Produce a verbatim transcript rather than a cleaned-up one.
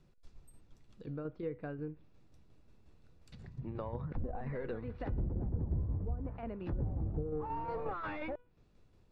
They're both here, cousin. No, I heard him. One enemy. Oh my!